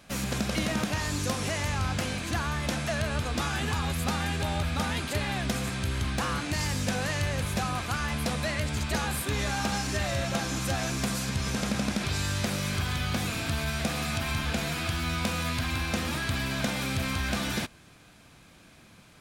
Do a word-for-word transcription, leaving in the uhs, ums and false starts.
Ihr rennt umher wie kleine Irre, mein Haus, mein Boot, mein Kind. Am Ende ist doch eins so wichtig, dass wir am Leben sind.